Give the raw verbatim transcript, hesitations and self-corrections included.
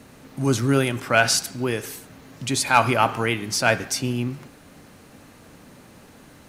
was really impressed with just how he operated inside the team.